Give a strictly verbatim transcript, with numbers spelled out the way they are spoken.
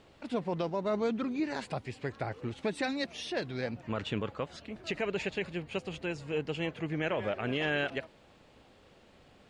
Bardzo podoba, bo ja byłem drugi raz na tym spektaklu. Specjalnie przyszedłem. Marcin Borkowski. Ciekawe doświadczenie, chociażby przez to, że to jest wydarzenie trójwymiarowe, a nie jak